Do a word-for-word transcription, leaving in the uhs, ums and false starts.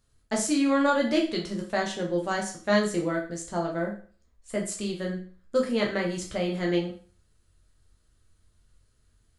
"I see you are not addicted to the fashionable vice of fancy work, Miss Tulliver," said Stephen, looking at Maggie's plain hemming.